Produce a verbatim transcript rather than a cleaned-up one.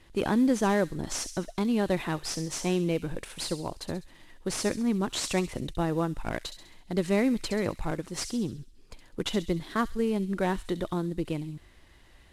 The undesirableness of any other house in the same neighbourhood for Sir Walter was certainly much strengthened by one part, and a very material part of the scheme, which had been happily engrafted on the beginning.